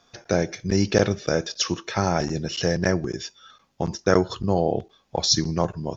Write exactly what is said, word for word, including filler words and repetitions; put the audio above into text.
Rhedeg neu gerdded trwy'r cae yn y lle newydd, ond dewch nôl os yw'n ormod.